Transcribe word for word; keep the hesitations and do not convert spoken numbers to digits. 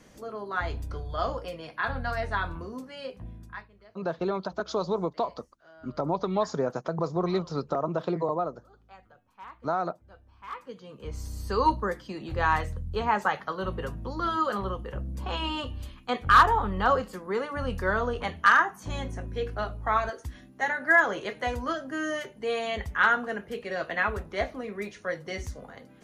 little like glow in it. I don't know, as I move it I can definitely داخلي ما بتحتاجش باسبور ببطاقتك. انت مواطن مصري هتحتاج باسبور ليه في الطيران داخلي جوه بلدك؟ لا لا. The packaging is super cute, you guys. It has like a little bit of blue and a little bit of pink, and I don't know, it's really really girly, and I tend to pick up products that are girly. If they look good, then I'm gonna pick it up, and I would definitely reach for this one.